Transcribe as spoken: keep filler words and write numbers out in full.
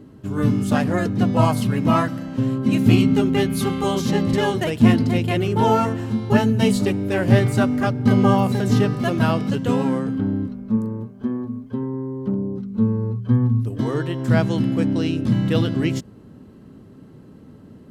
Rooms, I heard the boss remark, you feed them bits of bullshit till they can't take any more. When they stick their heads up, cut them off and ship them out the door. The word, it traveled quickly till it reached